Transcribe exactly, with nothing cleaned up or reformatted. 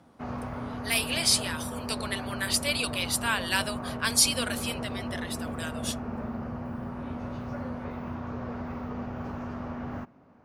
La iglesia, junto con el monasterio que está al lado, han sido recientemente restaurados.